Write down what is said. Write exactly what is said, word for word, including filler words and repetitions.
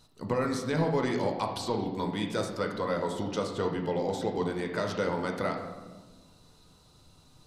Burns nehovorí o absolútnom víťazstve, ktorého súčasťou by bolo oslobodenie každého metra.